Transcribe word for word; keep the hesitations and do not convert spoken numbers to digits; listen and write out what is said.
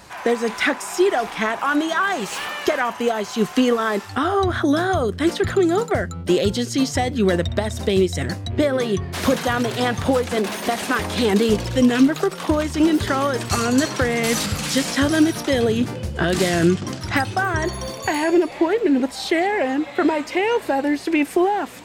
There's a tuxedo cat on the ice. Get off the ice, you feline. Oh, hello. Thanks for coming over. The agency said you were the best babysitter. Billy, put down the ant poison. That's not candy. The number for poison control is on the fridge. Just tell them it's Billy. Again. Have fun. I have an appointment with Sharon for my tail feathers to be fluffed.